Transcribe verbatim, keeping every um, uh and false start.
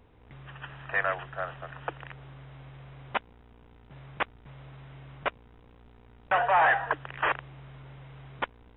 K nine Lieutenant. Five.